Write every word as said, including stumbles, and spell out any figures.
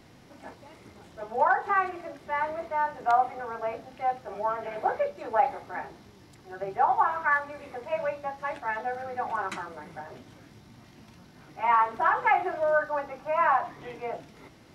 The more time you can spend with them developing a relationship, the more they look at you like a friend. You know, they don't want to harm you because, hey, wait, that's my friend. I really don't want to harm my friend. And sometimes when we're working with the cats, we get